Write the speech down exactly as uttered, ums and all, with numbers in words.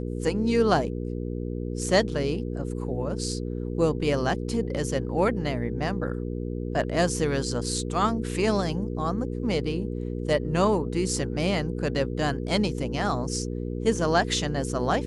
thing you like. Sedley, of course, will be elected as an ordinary member, but as there is a strong feeling on the committee that no decent man could have done anything else, his election as a life